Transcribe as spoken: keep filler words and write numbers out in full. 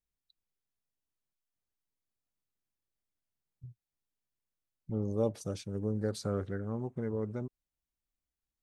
بالظبط عشان يكون جاب سبب، لكن هو ممكن يبقى قدام.